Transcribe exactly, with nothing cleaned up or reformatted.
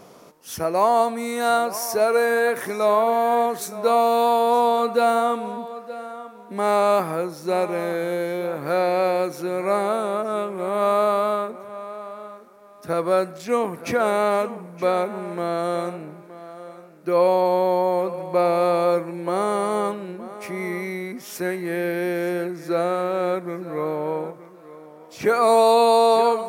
سلامی از سر اخلاص دادم محضر حضرت، توجه کرد بر من داد بر من کیسه زر را، چه